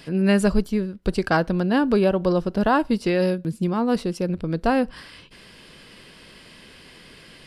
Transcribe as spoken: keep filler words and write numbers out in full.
не захотів почекати мене, бо я робила фотографію, чи знімала щось, я не пам'ятаю.